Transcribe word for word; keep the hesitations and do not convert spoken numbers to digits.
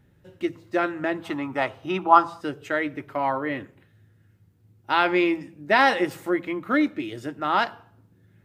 gets done mentioning that he wants to trade the car in. I mean, that is freaking creepy, is it not?